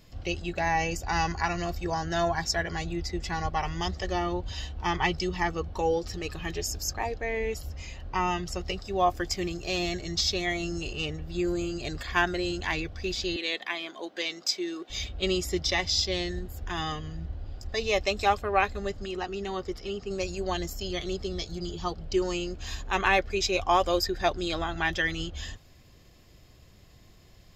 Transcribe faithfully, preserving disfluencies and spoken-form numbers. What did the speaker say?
update you guys. Um, I don't know if you all know, I started my YouTube channel about a month ago. Um, I do have a goal to make one hundred subscribers. Um, so thank you all for tuning in and sharing and viewing and commenting. I appreciate it. I am open to any suggestions. Um, But yeah, thank y'all for rocking with me. Let me know if it's anything that you want to see or anything that you need help doing. Um, I appreciate all those who've helped me along my journey.